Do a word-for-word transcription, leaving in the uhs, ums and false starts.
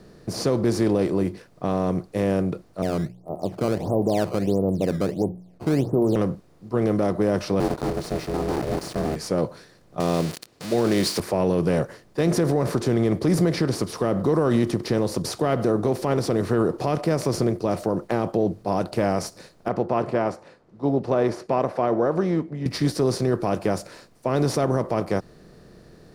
so busy lately, um, and um, I've kind of held off on doing them, but, but we're pretty sure we're going to bring them back. We actually had a conversation on that yesterday, so um, more news to follow there. Thanks, everyone, for tuning in. Please make sure to subscribe. Go to our YouTube channel, subscribe there. Go find us on your favorite podcast listening platform, Apple Podcast, Apple Podcast, Google Play, Spotify, wherever you, you choose to listen to your podcast. Find the CyberHub Podcast.